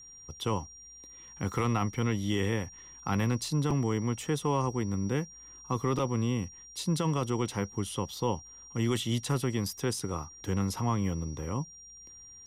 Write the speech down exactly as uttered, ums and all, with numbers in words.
죠. 그런 남편을 이해해 아내는 친정 모임을 최소화하고 있는데 아, 그러다 보니 친정 가족을 잘 볼 수 없어 이것이 이 차적인 스트레스가 되는 상황이었는데요.